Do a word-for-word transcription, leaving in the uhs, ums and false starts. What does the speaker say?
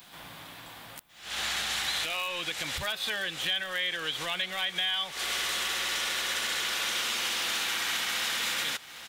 So the compressor and generator is running right now.